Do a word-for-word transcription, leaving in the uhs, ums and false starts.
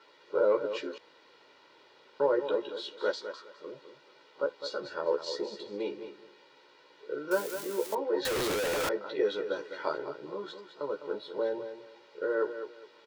Well, the truth, oh, I don't express it, but somehow it seemed to me that you always convey ideas of that kind with most eloquence when, er,